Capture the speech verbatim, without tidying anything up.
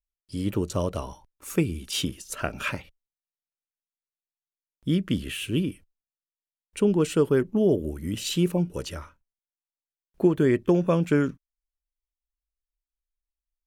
一度遭到废弃残害。以彼时也，中国社会落伍于西方国家，故对东方之